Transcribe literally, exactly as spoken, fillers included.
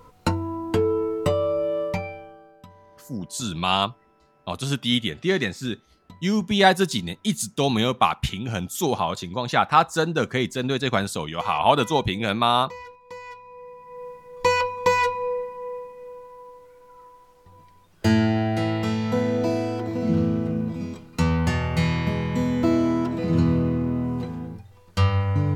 复制吗？哦，这是第一点。第二点是 U B I 这几年一直都没有把平衡做好的情况下，它真的可以针对这款手游好好的做平衡吗？